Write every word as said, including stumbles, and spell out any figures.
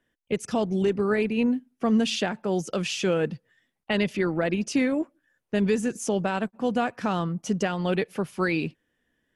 It's called Liberating from the Shackles of Should. And if you're ready to, then visit soulbatical dot com to download it for free.